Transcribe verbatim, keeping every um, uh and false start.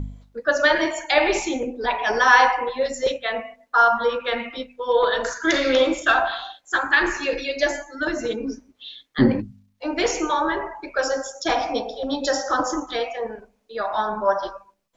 Because when it's everything like alive, music and public and people and screaming, so sometimes you, you're just losing. And in this moment, because it's technique, you need just concentrate on your own body.